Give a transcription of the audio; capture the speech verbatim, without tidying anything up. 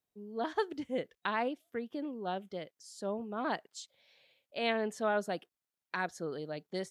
loved it. I freaking loved it so much. And so I was like, absolutely, like this